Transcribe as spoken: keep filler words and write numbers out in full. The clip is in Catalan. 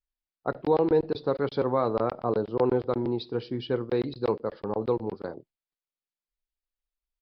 Actualment està reservada a les zones d'administració i serveis del personal del museu.